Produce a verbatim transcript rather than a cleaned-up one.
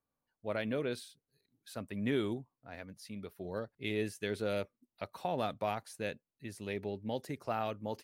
What I notice, something new I haven't seen before, is there's a, a call out box that is labeled multi-cloud, multi